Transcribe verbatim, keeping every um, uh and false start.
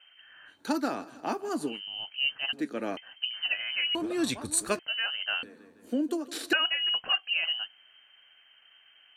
ただ Amazon ってからミュージック使って本当は聞きたい